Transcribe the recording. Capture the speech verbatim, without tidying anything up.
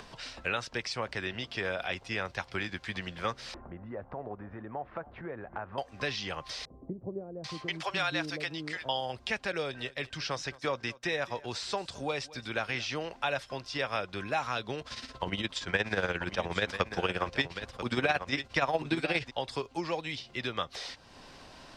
L'inspection académique a été interpellée depuis deux mille vingt, mais dit attendre des éléments factuels avant d'agir. Une première alerte, Une première alerte canicule en Catalogne. Elle touche un secteur des terres au centre-ouest de la région, à la frontière de l'Aragon. En milieu de semaine, le thermomètre pourrait grimper au-delà des quarante degrés entre aujourd'hui et demain.